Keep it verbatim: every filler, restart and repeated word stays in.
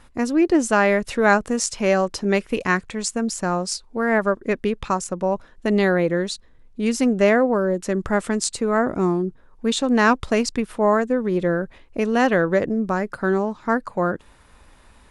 as we desire throughout this tale to make the actors themselves, wherever it be possible, the narrators, using their words in preference to our own, we shall now place before the reader a letter written by Colonel Harcourt